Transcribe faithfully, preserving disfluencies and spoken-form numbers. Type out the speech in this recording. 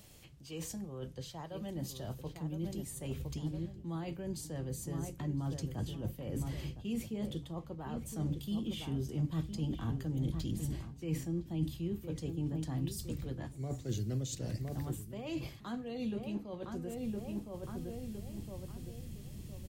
Jason Wood, the Shadow Jason Minister Wood, for Community Minister Safety, for Migrant Services Migrant and Multicultural Affairs. He's here to talk about some key issues impacting our communities. Jason, thank you for taking the time to speak with us. My pleasure. Namaste. Namaste. I'm really looking forward to this. I'm really looking forward to this.